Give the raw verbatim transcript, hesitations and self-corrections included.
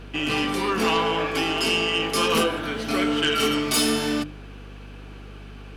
We're on the eve of destruction.